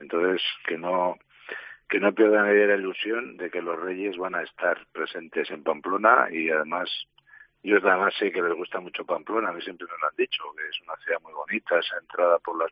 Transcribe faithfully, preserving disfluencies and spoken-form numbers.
Entonces, que no que no pierdan la ilusión de que los Reyes van a estar presentes en Pamplona, y además, yo además sé que les gusta mucho Pamplona, a mí siempre me lo han dicho, que es una ciudad muy bonita, esa entrada por las